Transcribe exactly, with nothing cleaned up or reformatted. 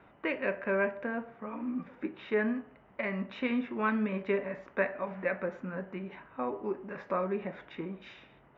Take a character from fiction and change one major aspect of their personality. How would the story have changed?